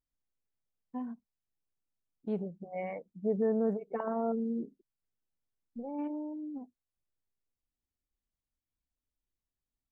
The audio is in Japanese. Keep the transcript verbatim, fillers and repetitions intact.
あ、いいですね。自分の時間、ね